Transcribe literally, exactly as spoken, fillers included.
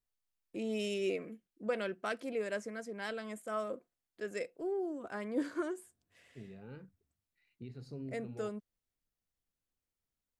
Y bueno, el P A C y Liberación Nacional han estado desde uh, años. Ya. Y esos son como, Entonces,